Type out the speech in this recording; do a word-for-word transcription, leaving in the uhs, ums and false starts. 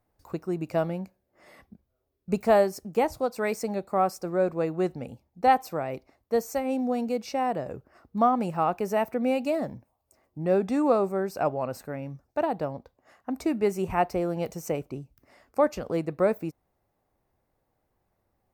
quickly becoming? Because guess what's racing across the roadway with me? That's right, the same winged shadow. Mommy Hawk is after me again. No do-overs, I want to scream, but I don't. I'm too busy hightailing it to safety. Fortunately, the Brophy